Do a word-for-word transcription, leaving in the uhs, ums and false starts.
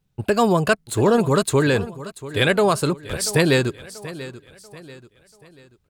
వంటకం వంక చూడను కూడా చూడలేను. తినటం అసలు ప్రశ్నే లేదు.